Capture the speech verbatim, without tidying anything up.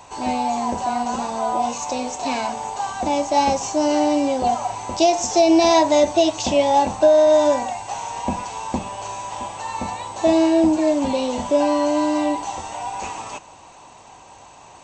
And don't waste his time, 'cause I soon you're just another picture book. Boom, boom, boom, boom.